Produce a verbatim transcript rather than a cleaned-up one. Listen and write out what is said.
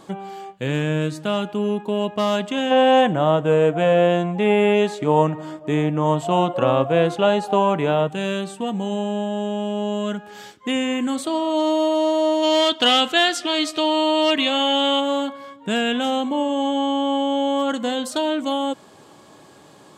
Esta tu copa llena de bendición, dinos otra vez la historia de su amor. Dinos otra vez la historia del amor del Salvador.